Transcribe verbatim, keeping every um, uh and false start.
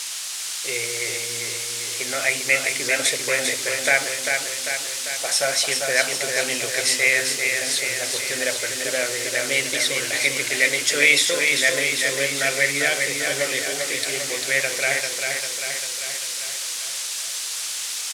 Eh, que no, hay mentes que ya no se pueden despertar, pasar siempre a porque también enloquecer sobre la cuestión de la apertura de la mente y sobre la gente que le han hecho eso, que le han hecho ver una realidad que no les gusta y quieren volver atrás.